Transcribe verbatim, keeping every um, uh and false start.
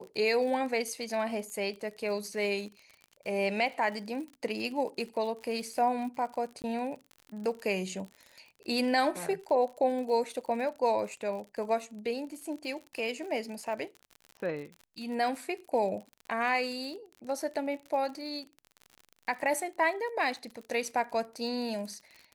eu uma vez fiz uma receita que eu usei é, metade de um trigo e coloquei só um pacotinho do queijo. E não Ah, ficou com um gosto como eu gosto, eu- que eu gosto bem de sentir o queijo mesmo, sabe? sei. E não ficou. Aí você também pode acrescentar ainda mais, tipo três pacotinhos.